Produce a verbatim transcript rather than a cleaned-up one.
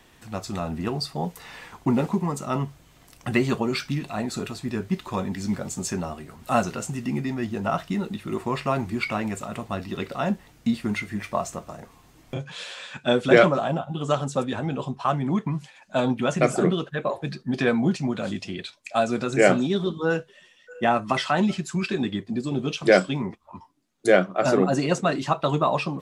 Internationalen Währungsfonds. Und dann gucken wir uns an, welche Rolle spielt eigentlich so etwas wie der Bitcoin in diesem ganzen Szenario. Also das sind die Dinge, denen wir hier nachgehen und ich würde vorschlagen, wir steigen jetzt einfach mal direkt ein. Ich wünsche viel Spaß dabei. Äh, vielleicht ja. noch mal eine andere Sache, und zwar, wir haben ja noch ein paar Minuten. Ähm, du hast ja das andere Paper auch mit, mit der Multimodalität. Also, dass es ja. mehrere ja, wahrscheinliche Zustände gibt, in die so eine Wirtschaft ja. springen kann. Ja, absolut. Ähm, also erstmal, ich habe darüber auch schon